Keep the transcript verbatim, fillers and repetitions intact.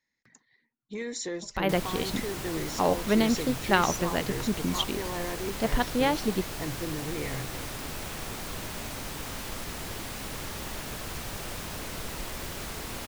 Beider Kirchen, auch wenn ein Krieg klar auf der Seite Putins steht. Der Patriarch legitimiert